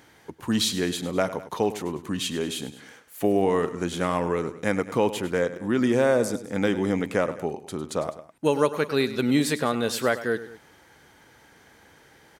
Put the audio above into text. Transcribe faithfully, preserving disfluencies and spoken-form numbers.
appreciation, a lack of cultural appreciation for the genre and the culture that really has enabled him to catapult to the top. Well, real quickly, the music on this record,